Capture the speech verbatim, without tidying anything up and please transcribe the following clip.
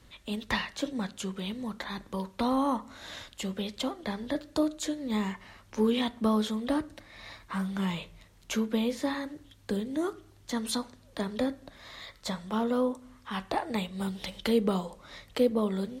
Én tả trước mặt chú bé một hạt bầu to. Chú bé chọn đám đất tốt trước nhà, vùi hạt bầu xuống đất. Hàng ngày chú bé ra tưới nước, chăm sóc đám đất. Chẳng bao lâu hạt đã nảy mầm thành cây bầu. Cây bầu lớn